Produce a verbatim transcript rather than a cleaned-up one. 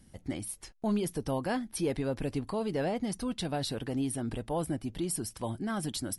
devetnaest. Umjesto toga, cjepiva protiv kovid devetnaest uče vaš organizam prepoznati prisustvo, nazočnost